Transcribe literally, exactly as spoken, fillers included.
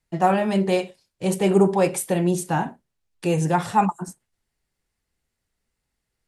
lamentablemente este grupo extremista, que es Hamas,